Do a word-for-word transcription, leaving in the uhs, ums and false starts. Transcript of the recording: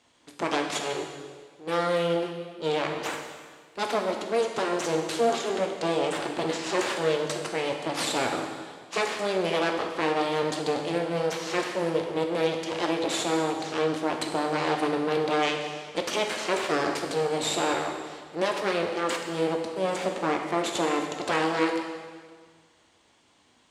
seventeen, nine years. That's over three thousand two hundred days I've been hustling to create this show. Hustling to get up at five a.m. to do interviews, hustling at midnight to edit a show in time for it to go live on a Monday. It takes hustle to do this show. And that's why I'm asking you to please support First Draft Dialogue